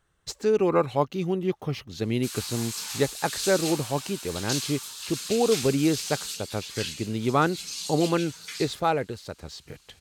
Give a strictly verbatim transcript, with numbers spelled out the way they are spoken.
تہٕ rural hockey ہُنٛد یہِ خۄشک زمینی قٕسم، یتھ اکثر روڈ ہاکی تہِ ونان چھِ، چھُ پوٗرٕ ؤرۍ یہِ سخت سطحس پٮ۪ٹھ گِنٛدنہٕ یِوان، عموٗمَن اسفالٹ سطحس پٮ۪ٹھ۔